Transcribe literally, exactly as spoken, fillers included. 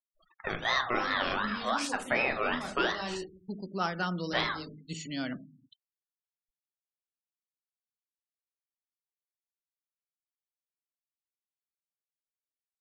Sosyal hukuklardan dolayı diye düşünüyorum.